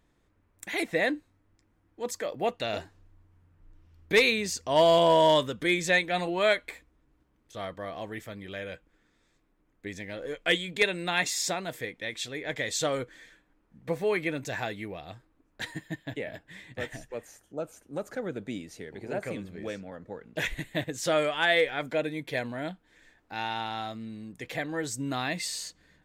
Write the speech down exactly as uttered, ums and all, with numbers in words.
Hey, Then. What's got... What the... Bees? Oh, the bees ain't gonna work. Sorry, bro. I'll refund you later. Bees ain't gonna... Uh, you get a nice sun effect, actually. Okay, so before we get into how you are, yeah, let's let's let's let's cover the bees here because we'll that seems way more important. So I I've got a new camera. Um, the camera's nice.